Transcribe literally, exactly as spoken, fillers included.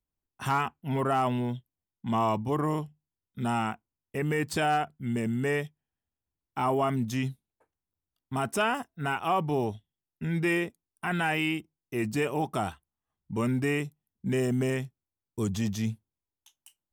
ha nwụrụ anwụ ma ọ bụrụ na emechaa mmemme awam ji. Mata na ọ bụ ndị anaghị eje ụka bụ ndị na-eme ojiji.